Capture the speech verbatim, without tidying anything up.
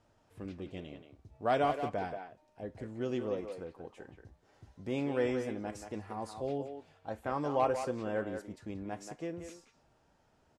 from the beginning. Right off the bat, I could really relate to their culture. Being raised in a Mexican household, I found a lot of similarities between Mexicans